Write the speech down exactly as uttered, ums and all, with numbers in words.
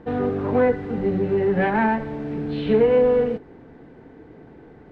Quickly that could change.